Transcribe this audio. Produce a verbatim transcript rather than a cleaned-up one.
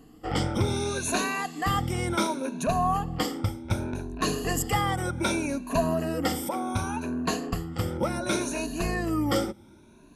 Who's that knocking on the door? There's gotta be a quarter to four. Well, is it you?